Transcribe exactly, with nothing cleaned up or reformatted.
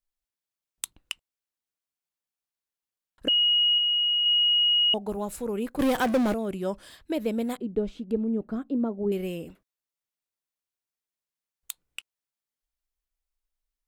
Rũgongo rwa bũrũri kũrĩa andũ marorio metheme na indo cingĩmunyũka imagwĩre.